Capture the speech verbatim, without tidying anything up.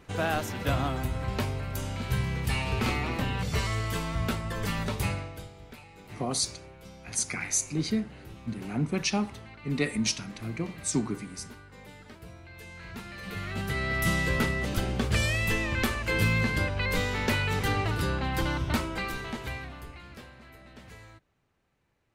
pass it on. Post als Geistliche in der Landwirtschaft in der Instandhaltung zugewiesen.